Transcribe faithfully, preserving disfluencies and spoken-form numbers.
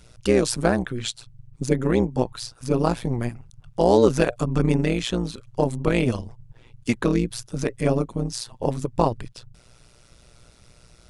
Chaos Vanquished, the Green Box, the Laughing Man, all the abominations of Baal eclipsed the eloquence of the pulpit.